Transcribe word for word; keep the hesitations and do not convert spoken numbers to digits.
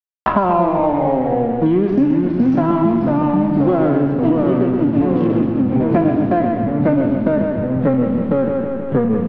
How music, sound, sound, words, words, words, can affect, can affect, can affect, can affect.